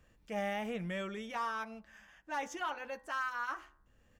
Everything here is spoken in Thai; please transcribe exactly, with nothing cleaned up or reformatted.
แกเห็นเมลหรือยังรายชื่อออกแล้วนะจ๊ะ